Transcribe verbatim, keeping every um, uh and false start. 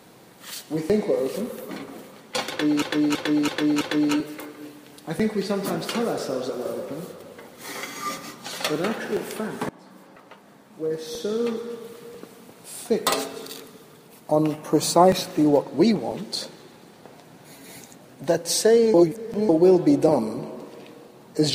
We think we're open. We, we, we, we, we, I think we sometimes tell ourselves that we're open, but in actual fact, we're so fixed on precisely what we want that saying "will be done"